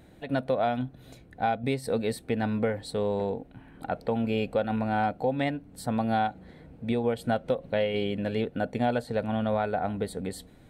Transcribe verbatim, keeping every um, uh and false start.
na to ang uh, base og S P number. So atong gikuan ang mga comment sa mga viewers nato kay natingala sila ngano nawala ang base og S P.